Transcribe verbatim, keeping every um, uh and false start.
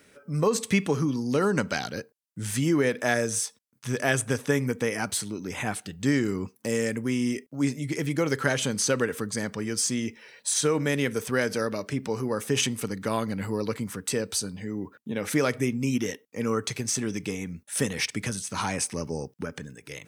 Most people who learn about it view it as the, as the thing that they absolutely have to do. And we, we, you, if you go to the Crashlands subreddit, for example, you'll see so many of the threads are about people who are fishing for the gong and who are looking for tips and who, you know, feel like they need it in order to consider the game finished because it's the highest level weapon in the game.